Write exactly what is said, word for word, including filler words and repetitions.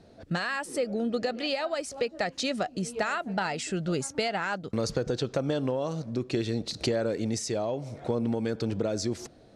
Mas, segundo Gabriel, a expectativa está abaixo do esperado. Nossa expectativa está menor do que a gente que era inicial, quando no momento onde o Brasil